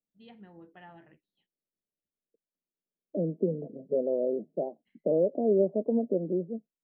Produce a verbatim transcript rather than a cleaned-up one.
días me voy para Barranquilla. Entiendo, mi cielo, Elsa. Todo cayó, fue como quien dice.